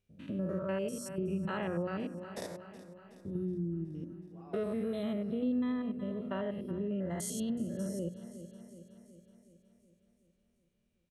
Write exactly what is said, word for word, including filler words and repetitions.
Meu país di Paraguay y yo vivo en Argentina y tengo padres que viven en Brasil.